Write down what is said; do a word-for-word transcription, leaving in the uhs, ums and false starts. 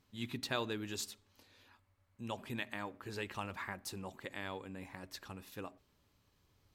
you could tell they were just knocking it out because they kind of had to knock it out and they had to kind of fill up